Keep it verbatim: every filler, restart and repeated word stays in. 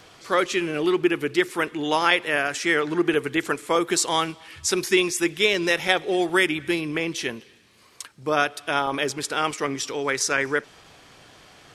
approach it in a little bit of a different light, uh, share a little bit of a different focus on some things, again, that have already been mentioned. But um, as Mister Armstrong used to always say, rep-